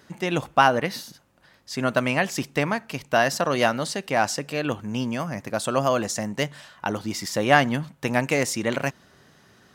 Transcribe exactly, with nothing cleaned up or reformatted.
de los padres, sino también al sistema que está desarrollándose, que hace que los niños, en este caso los adolescentes, a los dieciséis años, tengan que decir el resto.